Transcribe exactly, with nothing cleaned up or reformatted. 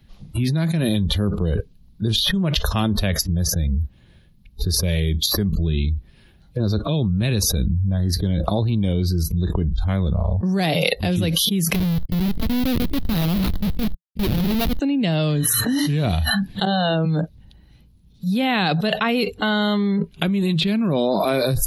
he's not going to interpret. There's too much context missing to say simply, and I was like, oh, medicine. Now he's going to, all he knows is liquid Tylenol. Right. I was he, like, he's going to, the only medicine he knows. Yeah. Um, yeah, but I, um, I mean, in general, a,